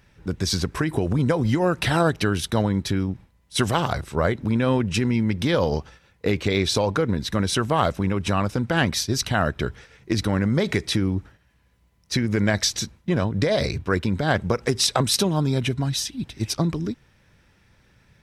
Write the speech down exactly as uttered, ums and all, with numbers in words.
that this is a prequel, we know your character's going to survive, right? We know Jimmy McGill, a k a. Saul Goodman, is going to survive. We know Jonathan Banks, his character, is going to make it to to the next, you know, day, Breaking Bad. But it's I'm still on the edge of my seat. It's unbelievable.